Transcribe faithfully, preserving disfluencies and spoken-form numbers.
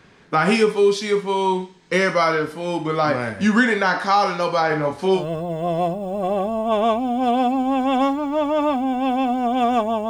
Like, he a fool, she a fool, everybody a fool, but like, man, you really not calling nobody no fool.